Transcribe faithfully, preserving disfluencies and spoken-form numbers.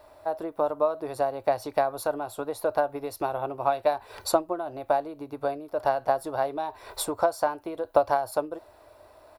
शिवरात्रि पर्व दुई हजार एकासीका अवसरमा स्वदेश तथा विदेशमा रहनुभएका सम्पूर्ण नेपाली दिदीबहिनी तथा दाजुभाइमा सुख शान्ति तथा समृद्धि